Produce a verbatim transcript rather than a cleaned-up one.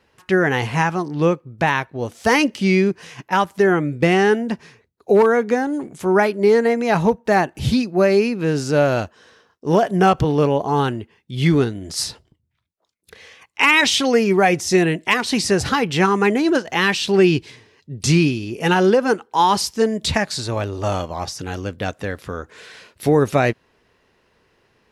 and I haven't looked back. Well, thank you out there in Bend, Oregon, for writing in, Amy. I hope that heat wave is uh, letting up a little on Ewans. Ashley writes in, and Ashley says, "Hi, John. My name is Ashley D, and I live in Austin, Texas." Oh, I love Austin. I lived out there for four or five